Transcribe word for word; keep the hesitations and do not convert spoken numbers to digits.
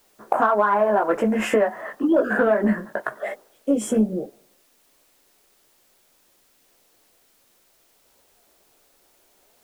夸歪了，我真的是乐呵呢。谢谢你。